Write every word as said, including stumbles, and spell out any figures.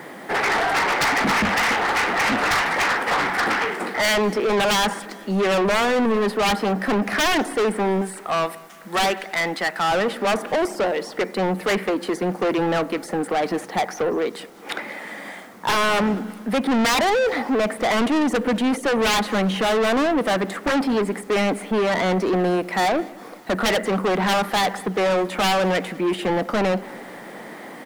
And in the last year alone, he was writing concurrent seasons of Rake and Jack Irish, whilst also scripting three features, including Mel Gibson's latest Hacksaw Ridge. Um, Vicky Madden, next to Andrew, is a producer, writer and showrunner with over twenty years experience here and in the U K. Her credits include Halifax, The Bill, Trial and Retribution, The Clinic,